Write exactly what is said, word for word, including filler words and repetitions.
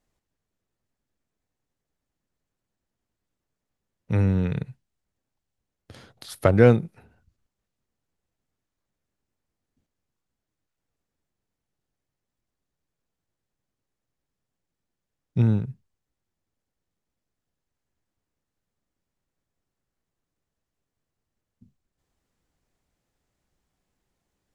嗯，反正嗯